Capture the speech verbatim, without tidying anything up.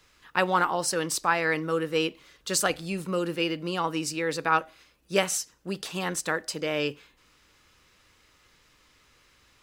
I want to also inspire and motivate, just like you've motivated me all these years about, yes, we can start today.